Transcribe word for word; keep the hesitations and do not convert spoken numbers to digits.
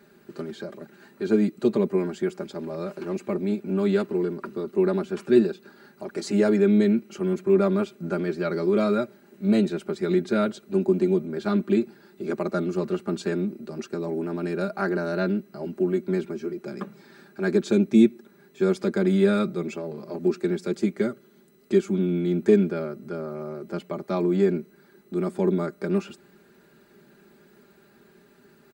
Toni Serra. És a dir, tota la programació està ensamblada. Llavors, per mi, no hi ha programes estrelles. El que sí hi ha, evidentment, són uns programes de més llarga durada, menys especialitzats, d'un contingut més ampli i que, per tant, nosaltres pensem que d'alguna manera agradaran a un públic més majoritari. En aquest sentit, jo destacaria el Busquen esta chica, que és un intent de despertar l'oient d'una forma que no s'està